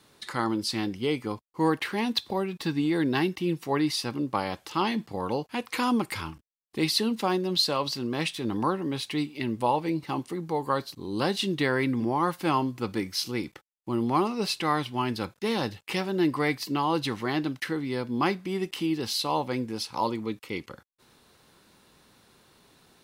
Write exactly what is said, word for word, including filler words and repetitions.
Carmen Sandiego, who are transported to the year nineteen forty-seven by a time portal at Comic-Con. They soon find themselves enmeshed in a murder mystery involving Humphrey Bogart's legendary noir film, The Big Sleep. When one of the stars winds up dead, Kevin and Greg's knowledge of random trivia might be the key to solving this Hollywood caper.